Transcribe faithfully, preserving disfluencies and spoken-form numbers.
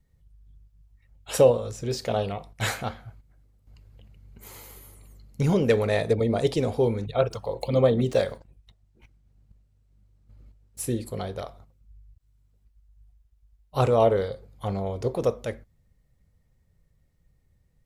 そう、するしかないな。日本でもね、でも今駅のホームにあるとこ、この前見たよ。ついこの間。あるある。あの、どこだったっけ？